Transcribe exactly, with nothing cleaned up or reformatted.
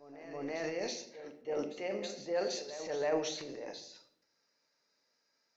monedes del temps dels selèucides.